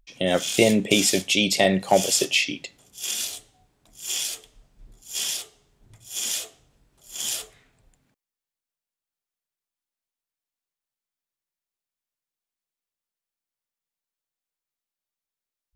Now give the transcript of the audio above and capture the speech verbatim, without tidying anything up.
in a thin piece of G ten composite sheet.